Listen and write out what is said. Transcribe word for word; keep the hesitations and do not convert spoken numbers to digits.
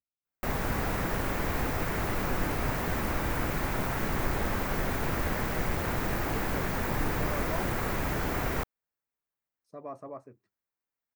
سبعة سبعة ستة.